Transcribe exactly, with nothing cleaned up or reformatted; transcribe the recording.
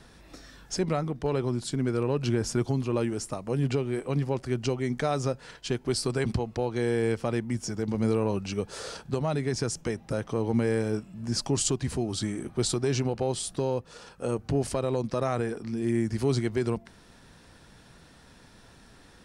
Sembra anche un po' le condizioni meteorologiche essere contro la Juve Stabia. Ogni, ogni volta che gioca in casa c'è questo tempo un po' che fa le bizze, tempo meteorologico. Domani che si aspetta, ecco, come discorso tifosi, questo decimo posto eh, può far allontanare i tifosi che vedono